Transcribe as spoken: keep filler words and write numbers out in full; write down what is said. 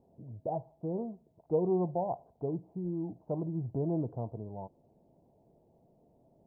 best thing, go to the boss. Go to somebody who's been in the company long.